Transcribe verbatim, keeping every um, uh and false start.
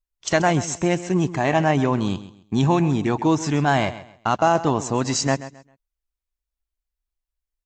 汚いスペースに帰らないように、日本に旅行する前、アパートを掃除しな。